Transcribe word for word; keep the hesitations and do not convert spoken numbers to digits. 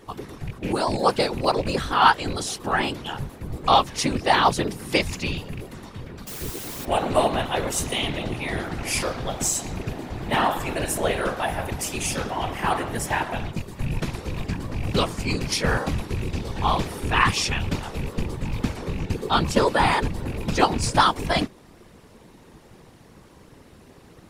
We'll look at what'll be hot in the spring of two thousand fifty. One moment I was standing here shirtless. Now, a few minutes later, I have a t-shirt on. How did this happen? The future of fashion. Until then, don't stop thinking.